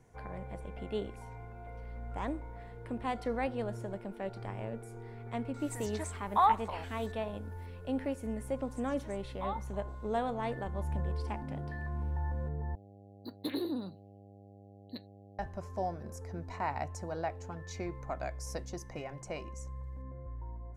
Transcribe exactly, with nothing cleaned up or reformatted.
current as A P Ds. Then, compared to regular silicon photodiodes, M P P Cs have an awful. added high gain, increasing the signal-to-noise ratio awful. so that lower light levels can be detected. Their performance compare to electron tube products such as P M Ts?